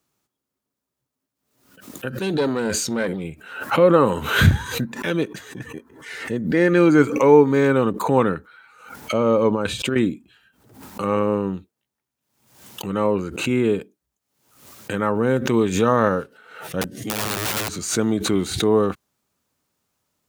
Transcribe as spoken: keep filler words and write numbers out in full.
I think that man smacked me. Hold on. Damn it. And then there was this old man on the corner uh, of my street um, when I was a kid, and I ran through his yard. Like, you know, he used to send me to the store